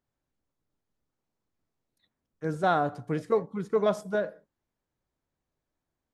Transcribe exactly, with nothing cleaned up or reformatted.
Exato. Por isso que eu, por isso que eu gosto da,